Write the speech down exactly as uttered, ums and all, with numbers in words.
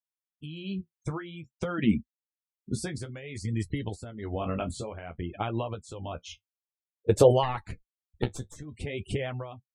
E three thirty. This thing's amazing. These people sent me one, and I'm so happy. I love it so much. It's a lock. It's a two K camera.